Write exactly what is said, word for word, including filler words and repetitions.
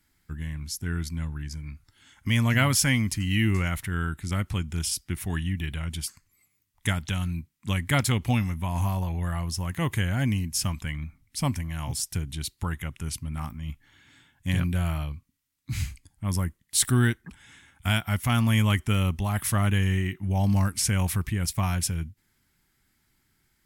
games. There is no reason. I mean, like I was saying to you after, because I played this before you did, I just got done, like got to a point with Valhalla where I was like, okay, I need something, something else to just break up this monotony. And yep. uh, I was like, screw it. I, I finally, like the Black Friday Walmart sale for P S five said